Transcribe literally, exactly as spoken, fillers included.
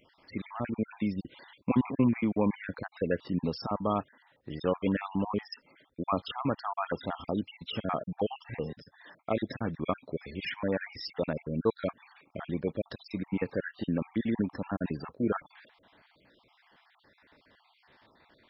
Silvano Malizi mwenye umri wa miaka thelathini na saba, Jovenel Moise wa chama tawala cha Haiti cha Baldheads alitajwa kwa heshima ya rais anayeondoka alipopata asilimia thelathini na mbili nukta nane za kura.